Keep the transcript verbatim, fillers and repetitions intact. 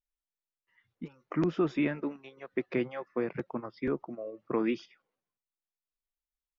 Incluso siendo un niño pequeño fue reconocido como un prodigio.